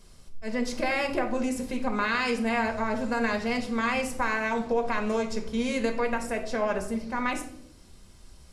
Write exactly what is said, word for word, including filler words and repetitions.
A gente quer que a polícia fique mais, né, ajudando a gente, mais parar um pouco à noite aqui, depois das sete horas, assim, ficar mais